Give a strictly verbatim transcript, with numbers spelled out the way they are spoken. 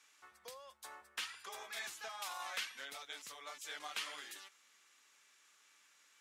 Oh, come stai? Nella dancehall insieme a noi.